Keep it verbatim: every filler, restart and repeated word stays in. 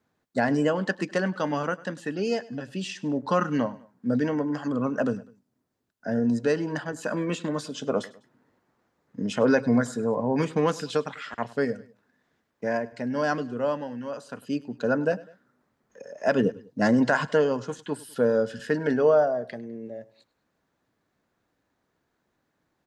يعني لو أنت بتتكلم كمهارات تمثيلية ما فيش مقارنة ما بينه وما بين محمد رمضان أبدًا. أنا بالنسبة لي إن أحمد السقا مش ممثل شاطر أصلًا. مش هاقول لك ممثل هو هو مش ممثل شاطر حرفيًا. ك كإن هو يعمل دراما وإن هو يأثّر فيك والكلام ده أبدًا. يعني أنت حتى لو شُفته في في الفيلم اللي هو كان